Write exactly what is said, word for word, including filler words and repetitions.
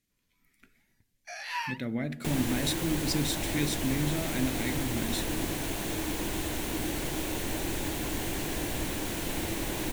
Mit der Whitecomb High School besitzt Fisk Mesa eine eigene High School.